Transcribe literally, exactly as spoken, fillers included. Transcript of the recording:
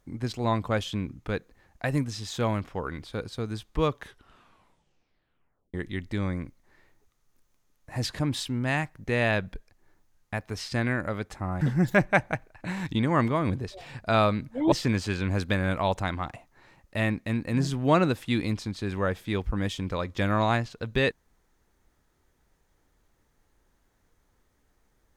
this long question, but I think this is so important. So, so this book you're, you're doing has come smack dab at the center of a time. You know where I'm going with this. Um, cynicism has been at an all-time high. And, and and this is one of the few instances where I feel permission to like generalize a bit.